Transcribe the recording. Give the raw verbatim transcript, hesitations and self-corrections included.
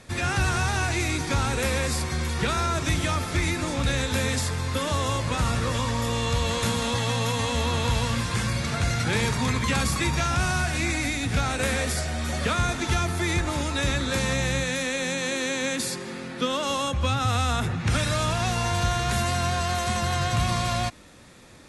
Οι χαρές για δυο αφήνουνε λες το παρόν. Έχουν βιαστικά οι χαρές για δυο αφήνουνε λες το παρόν.